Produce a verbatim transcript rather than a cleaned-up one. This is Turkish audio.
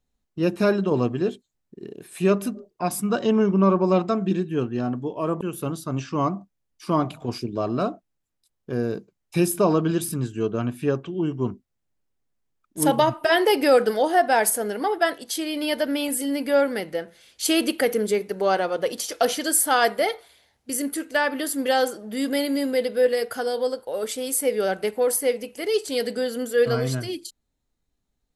Yeterli de olabilir. E, Fiyatı aslında en uygun arabalardan biri diyordu. Yani bu araba diyorsanız hani şu an şu anki koşullarla e, Tesla alabilirsiniz diyordu. Hani fiyatı uygun. Uygun. Sabah ben de gördüm o haber sanırım ama ben içeriğini ya da menzilini görmedim. Şey dikkatimi çekti bu arabada. İç aşırı sade. Bizim Türkler biliyorsun biraz düğmeli müğmeli böyle kalabalık o şeyi seviyorlar. Dekor sevdikleri için ya da gözümüz öyle alıştığı Aynen. için.